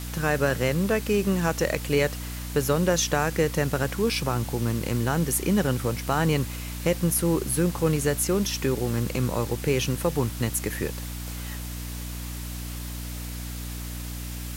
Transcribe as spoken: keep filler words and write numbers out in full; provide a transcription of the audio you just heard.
Treiber Renn dagegen hatte erklärt, besonders starke Temperaturschwankungen im Landesinneren von Spanien hätten zu Synchronisationsstörungen im europäischen Verbundnetz geführt.